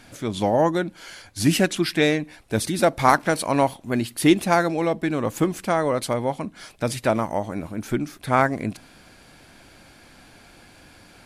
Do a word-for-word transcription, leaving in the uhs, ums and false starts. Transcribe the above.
dafür sorgen, sicherzustellen, dass dieser Parkplatz auch noch, wenn ich zehn Tage im Urlaub bin oder fünf Tage oder zwei Wochen, dass ich danach auch in, noch in fünf Tagen in